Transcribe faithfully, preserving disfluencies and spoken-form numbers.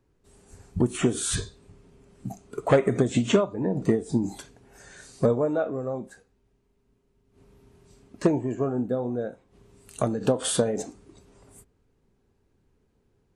which was quite a busy job in them days. And well, when that ran out, things was running down there on the dock side.